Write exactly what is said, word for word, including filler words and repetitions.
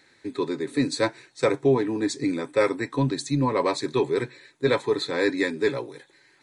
de defensa zarpó el lunes en la tarde con destino a la base Dover de la Fuerza Aérea en Delaware.